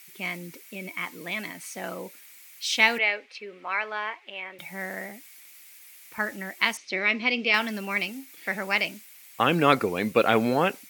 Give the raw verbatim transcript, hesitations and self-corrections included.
weekend in Atlanta. So shout out to Marla and her partner Esther. I'm heading down in the morning for her wedding. I'm not going, but I want